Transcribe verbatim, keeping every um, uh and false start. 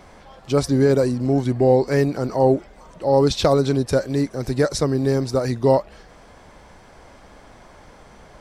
Just the way that he moved the ball in and out, always challenging the technique, and to get some of the names that he got.